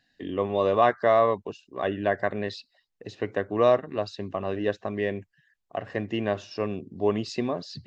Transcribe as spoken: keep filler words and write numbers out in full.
el lomo de vaca, pues ahí la carne es espectacular. Las empanadillas también argentinas son buenísimas